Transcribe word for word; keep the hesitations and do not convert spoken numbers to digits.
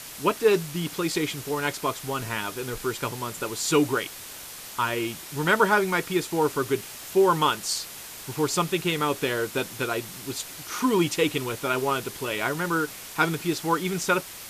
What did the PlayStation four and Xbox One have in their first couple months that was so great? I remember having my P S four for a good four months before something came out there that, that I was truly taken with, that I wanted to play. I remember having the P S four even set up